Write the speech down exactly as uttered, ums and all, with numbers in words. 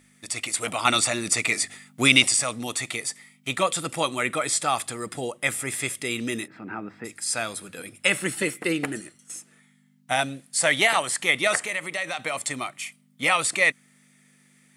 the tickets, we're behind on selling the tickets, we need to sell more tickets. He got to the point where he got his staff to report every fifteen minutes on how the sales were doing. Every fifteen minutes. Um, so, yeah, I was scared. Yeah, I was scared every day that I bit off too much. Yeah, I was scared.